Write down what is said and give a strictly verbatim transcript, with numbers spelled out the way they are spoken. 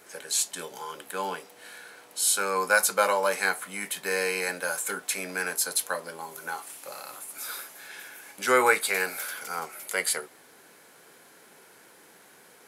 that is still ongoing. So that's about all I have for you today, and uh, thirteen minutes, that's probably long enough. Uh, enjoy what you can. Um, thanks, everybody.